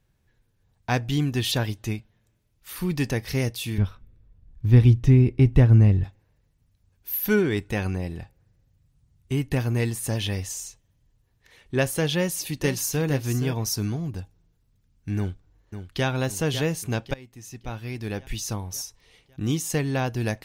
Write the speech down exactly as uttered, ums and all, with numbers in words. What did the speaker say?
Abîme de charité, fou de ta créature, vérité éternelle, feu éternel, éternelle sagesse. La sagesse fut-elle seule à venir en ce monde ? Non, non, car la sagesse n'a pas été séparée de la puissance, ni celle-là de la